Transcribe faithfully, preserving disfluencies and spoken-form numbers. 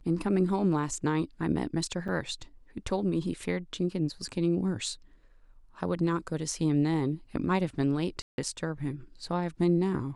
In coming home last night, I met Mister Hurst, who told me he feared Jenkins was getting worse. I would not go to see him then. It might have been late to disturb him, so I have been now.